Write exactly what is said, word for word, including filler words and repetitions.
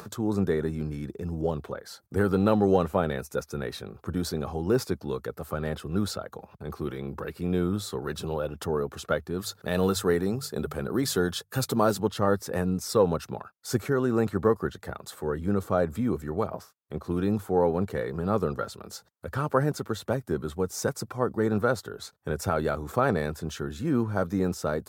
the tools and data you need in one place. They're the number one finance destination, producing a holistic look at the financial news cycle, including breaking news, original editorial perspectives, analyst ratings, independent research, customizable charts, and so much more. Securely link your brokerage accounts for a unified view of your wealth, including four oh one k and other investments. A comprehensive perspective is what sets apart great investors, and it's how Yahoo Finance ensures you have the insight